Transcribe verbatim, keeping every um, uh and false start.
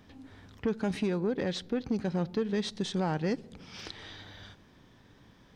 Klukkan fjögur er spurningaþáttur Veistu svarið